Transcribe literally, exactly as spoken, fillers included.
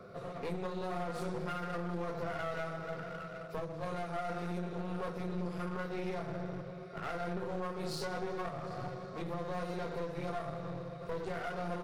إن الله سبحانه وتعالى فضل هذه الأمة المحمدية على الأمم السابقة بفضائل كثيرة، فجعلها